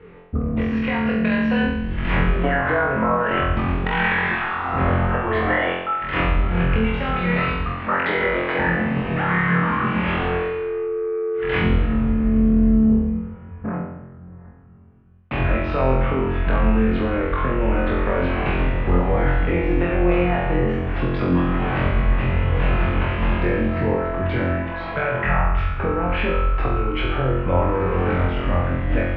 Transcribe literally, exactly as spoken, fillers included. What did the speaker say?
Is Captain Benson? Yeah, Johnny boy. With me. Can you tell me your name? I did, Ain't solid proof. Donnelly is running a criminal enterprise. We're aware. There's a better way at this. Flip some money. Dan Florek returns. Bad cops. Corruption. Tell me what you've heard. Law and order organized crime. Yeah.